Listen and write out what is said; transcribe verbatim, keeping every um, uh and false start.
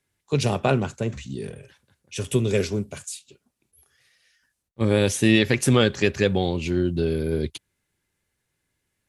Écoute, j'en parle, Martin, puis euh, je retournerai jouer une partie. Ouais, c'est effectivement un très, très bon jeu de